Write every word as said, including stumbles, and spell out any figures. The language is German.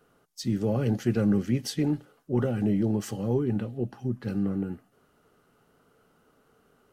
Sie war entweder Novizin oder eine junge Frau in der Obhut der Nonnen.